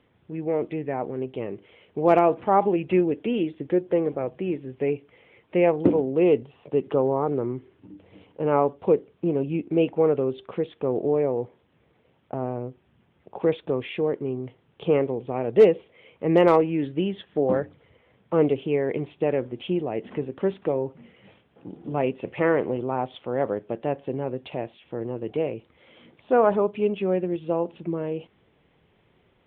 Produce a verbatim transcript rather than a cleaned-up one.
We won't do that one again. What I'll probably do with these, the good thing about these is they they have little lids that go on them, and I'll put, you know, you make one of those Crisco oil, uh, Crisco shortening candles out of this, and then I'll use these four under here instead of the tea lights, because the Crisco lights apparently last forever, but that's another test for another day. So I hope you enjoy the results of my